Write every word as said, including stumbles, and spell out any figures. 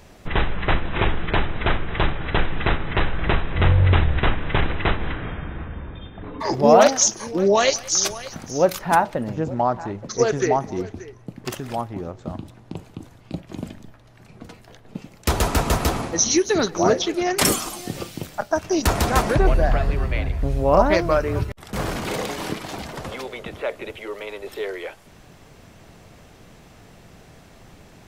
What? What? What's happening? It's just Monty. It's just Monty. It's just Monty though, so. Is he using a glitch again? I thought they got rid of One that. One friendly remaining. What? Okay, buddy. You will be detected if you remain in this area.